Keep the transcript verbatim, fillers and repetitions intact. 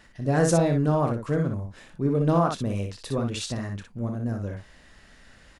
And as I am not a criminal, we were not made to understand one another.